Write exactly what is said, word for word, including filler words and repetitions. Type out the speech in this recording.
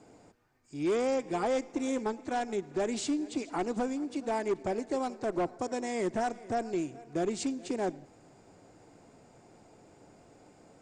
ఏ గాయత్రి మంత్రాన్ని దర్శించి అనుభవించి దాని ఫలితం అంత గొప్పదనే యథార్థాన్ని దర్శించిన